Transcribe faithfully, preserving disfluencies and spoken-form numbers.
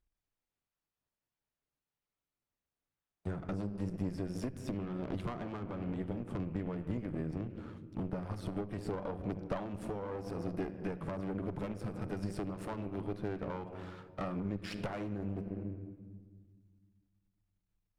Ja, also die, diese Sitzsimulation, ich war einmal bei einem Event von B Y D gewesen und da hast du wirklich so auch mit Downforce, also der, der quasi, wenn du gebremst hast, hat er sich so nach vorne gerüttelt, auch äh, mit Steinen, mit